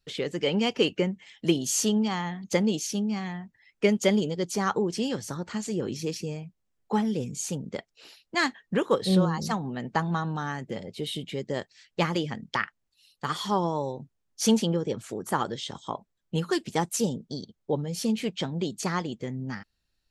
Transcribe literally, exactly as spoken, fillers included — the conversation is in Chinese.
学这个应该可以跟理心啊、整理心啊，跟整理那个家务，其实有时候它是有一些些关联性的。那如果说啊、嗯、像我们当妈妈的就是觉得压力很大，然后心情有点浮躁的时候，你会比较建议我们先去整理家里的哪